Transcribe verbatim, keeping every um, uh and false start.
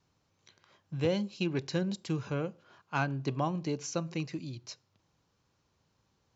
Then he returned to her and demanded something to eat.